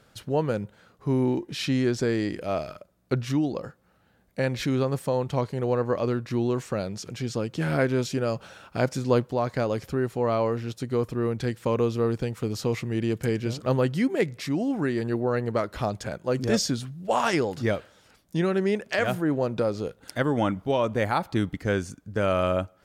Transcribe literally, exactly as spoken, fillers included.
this woman who she is a uh, a jeweler. And she was on the phone talking to one of her other jeweler friends. And she's like, yeah, I just, you know, I have to like block out like three or four hours just to go through and take photos of everything for the social media pages. Yep. And I'm like, you make jewelry and you're worrying about content. Like, yep. This is wild. Yep. You know what I mean? Everyone yeah. does it. Everyone. Well, they have to, because the